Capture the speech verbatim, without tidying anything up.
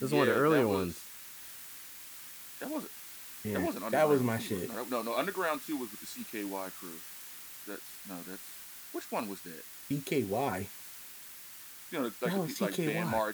This is yeah, one of the earlier that was, ones. That wasn't. Yeah, that wasn't. That was my two, shit. No, no, no. Underground two was with the C K Y crew. That's no. That's which one was that? C K Y. You know, like, no, like C K Y. Van Martin